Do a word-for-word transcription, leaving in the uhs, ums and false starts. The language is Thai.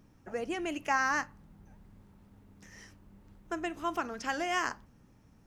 เวที่อเมริกามันเป็นความฝันของฉันเลยอะ